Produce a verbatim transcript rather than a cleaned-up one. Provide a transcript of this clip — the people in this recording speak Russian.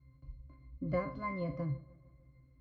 да планета